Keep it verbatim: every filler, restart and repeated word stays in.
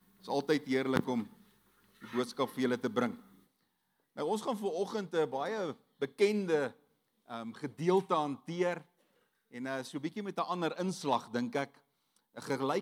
Dit is altyd heerlik om die boodskap vir julle te bring. Nou ons gaan vanoggend 'n baie bekende um, gedeelte hanteer en uh, so 'n bietjie met 'n ander inslag dink ek, 'n